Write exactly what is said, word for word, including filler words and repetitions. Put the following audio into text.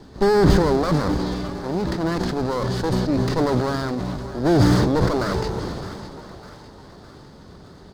Spiritual level, when you connect with a fifty kilogram wolf lookalike,